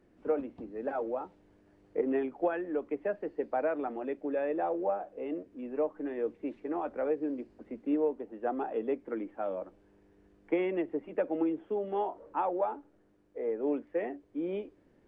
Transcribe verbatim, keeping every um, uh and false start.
electrólisis del agua, en el cual lo que se hace es separar la molécula del agua en hidrógeno y oxígeno a través de un dispositivo que se llama electrolizador, que necesita como insumo agua eh, dulce y